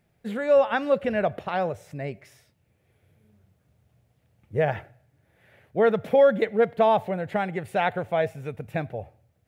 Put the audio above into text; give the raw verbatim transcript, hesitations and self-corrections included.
Israel, I'm looking at a pile of snakes. Yeah. Where the poor get ripped off when they're trying to give sacrifices at the temple.